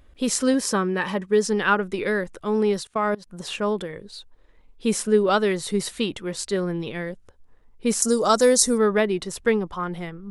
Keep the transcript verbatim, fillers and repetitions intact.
He slew some that had risen out of the earth only as far as the shoulders. He slew others whose feet were still in the earth. He slew others who were ready to spring upon him,